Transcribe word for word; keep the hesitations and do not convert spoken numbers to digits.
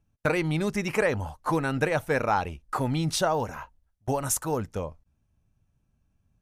Tre minuti di Cremo con Andrea Ferrari. Comincia ora. Buon ascolto.